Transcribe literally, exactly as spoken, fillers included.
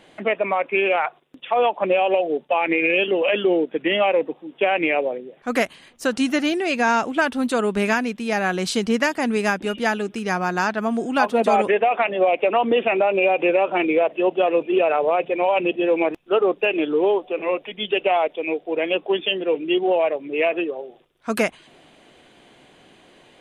ဘယ်တမထေးက၆ယောက်၇ယောက်လောက်ကိုပါနေတယ်လို့အဲ့လိုသတင်းကတော့တခုကြားနေရပါတယ်ဗျဟုတ်ကဲ့ဆိုဒီသတင်းတွေကဦးလှထွန်းကျော်တို့ဘယ်ကနေသိရတာလဲရှင်ဒေသခံတွေကပြောပြလို့သိတာပါလားဒါမှမဟုတ်ဦးလှထွန်းကျော်တို့ဒေသခံတွေကကျွန်တော်မေးဆန္ဒတွေကဒေသခံတွေကပြောပြလို့သိရတာပါကျွန်တော်ကနေပြည်တော်မှာလွတ်တော့တက်နေလို့ကျွန်တော်တိတိကျကျကျွန်တော်ကိုယ်တိုင်လည်းကွင်းရှင်းပြီးတော့နေဖို့ကတော့မရသေးပါဘူးဟုတ်ကဲ့